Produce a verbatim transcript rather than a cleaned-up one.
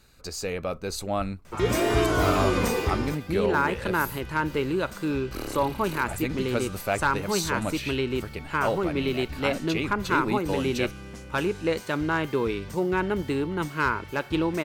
to say about this one. Um, I'm going to go มีหลายขนาดให้ท่านได้เลือกคือสองร้อยห้าสิบมิลลิลิตรสามร้อยห้าสิบมิลลิลิตรห้าร้อยมิลลิลิตรและ หนึ่งพันห้าร้อยมิลลิลิตรผลิตและจำหน่ายโดยโรงงานน้ำดื่มน้ำหาและกิโลเมตร